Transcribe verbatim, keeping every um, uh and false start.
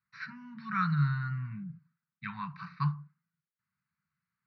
승부라는 영화 봤어?